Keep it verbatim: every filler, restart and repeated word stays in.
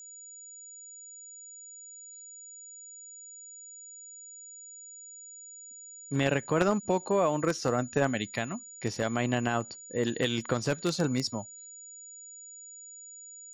Me recuerda un poco a un restaurante americano que se llama In and Out. El, el concepto es el mismo.